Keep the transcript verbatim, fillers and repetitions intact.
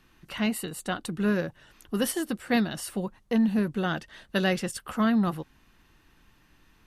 Cases start to blur. Well, this is the premise for In Her Blood, the latest crime novel.